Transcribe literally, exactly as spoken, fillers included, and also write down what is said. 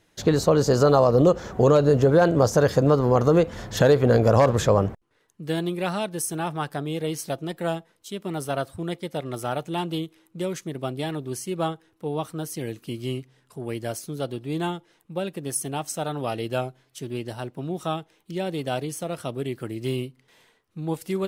مشکل سال سیزده نود و نه اونها جویان مستر خدمت به مردم شریف ننګرهار بشون. د ننګرهار د استناف محکمې رئیس راتنه کړه چې په نظارت خونه کې تر نظارت لاندې د یو شمېر بندیانو دوسیې به په وخت نه څېړل کیږي، خو وایي دا ستونزه د دوی نه بلکې د استناف څارنوالۍ ده چې دوی د حل په موخه یا د ادارې سره خبرې کړې دي. مفتي